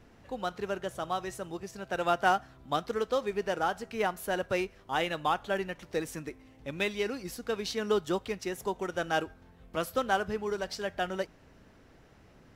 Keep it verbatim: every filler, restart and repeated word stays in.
మంత్రివర్గ సమావేశం ముగిసిన తర్వాత మంత్రులతో వివిధ రాజకీయ అంశాలపై ఆయన మాట్లాడినట్లు తెలిసింది. ఎమ్మెల్యేలు ఇసుక విషయంలో జోక్యం చేసుకోకూడదన్నారు. ప్రస్తుతం నలభై మూడు లక్షల టన్నుల